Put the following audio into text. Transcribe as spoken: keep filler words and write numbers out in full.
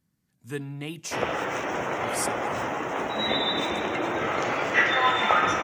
the nature of something.